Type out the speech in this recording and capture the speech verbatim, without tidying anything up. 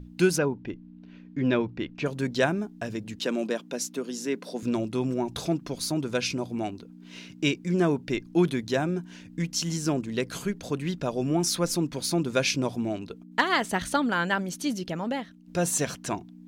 Deux A O P. Une A O P cœur de gamme, avec du camembert pasteurisé provenant d'au moins trente pour cent de vaches normandes. Et une A O P haut de gamme, utilisant du lait cru produit par au moins soixante pour cent de vaches normandes. Ah, ça ressemble à un armistice du camembert. Pas certain.